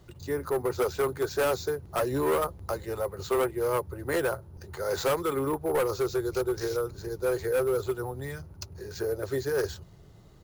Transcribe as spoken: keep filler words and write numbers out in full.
Cualquier conversación que se hace ayuda a que la persona que va primera, encabezando el grupo para ser secretario general, secretario general de Naciones Unidas, eh, se beneficie de eso.